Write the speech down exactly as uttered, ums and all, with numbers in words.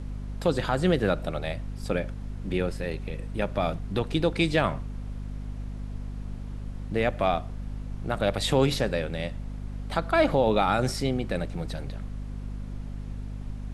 当時初めてだったのね、それ美容整形。やっぱドキドキじゃん。でやっぱなんかやっぱ消費者だよね。高い方が安心みたいな気持ちあるじゃん。